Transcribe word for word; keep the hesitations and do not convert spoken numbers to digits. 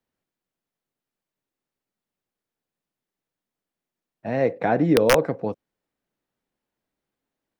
É, carioca, pô.